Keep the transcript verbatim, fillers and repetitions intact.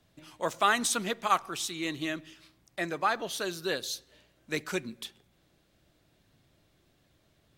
or find some hypocrisy in him. And the Bible says this, they couldn't.